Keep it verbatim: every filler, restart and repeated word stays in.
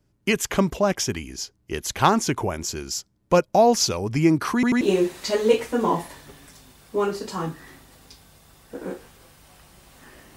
its complexities, its consequences, but also the increase you to lick them off one at a time.